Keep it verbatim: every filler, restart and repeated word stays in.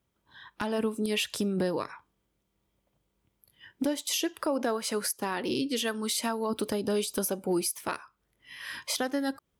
ale również kim była. Dość szybko udało się ustalić, że musiało tutaj dojść do zabójstwa. Ślady na